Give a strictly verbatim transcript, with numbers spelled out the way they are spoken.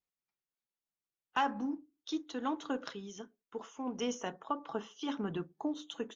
Abou quitte l'entreprise pour fonder sa propre firme de construction.